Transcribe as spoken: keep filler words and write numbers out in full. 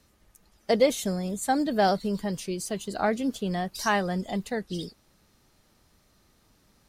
Additionally, some developing countries such as Argentina, Thailand, and Turkey.